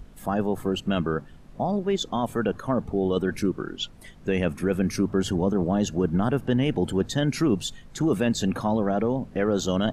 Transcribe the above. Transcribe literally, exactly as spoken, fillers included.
five oh first member always offered to carpool other troopers. They have driven troopers who otherwise would not have been able to attend troops to events in Colorado, Arizona,